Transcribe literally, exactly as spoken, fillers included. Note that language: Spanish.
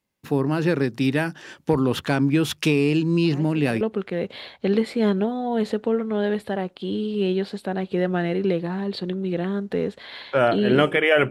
forma se retira por los cambios que él mismo le había. Porque él decía, no, ese pueblo no debe estar aquí, ellos están aquí de manera ilegal, son inmigrantes. O sea, y... él no quería el